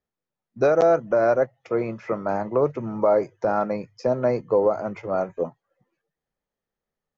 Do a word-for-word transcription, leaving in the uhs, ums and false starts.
There are direct trains from Mangalore to Mumbai, Thane, Chennai, Goa and Trivandrum.